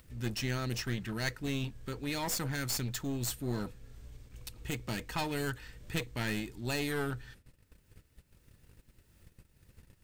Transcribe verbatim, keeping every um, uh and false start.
the geometry directly, but we also have some tools for pick by color, pick by layer,